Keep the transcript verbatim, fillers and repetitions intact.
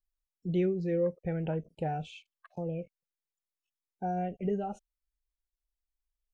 div zero payment type cash order, and it is asked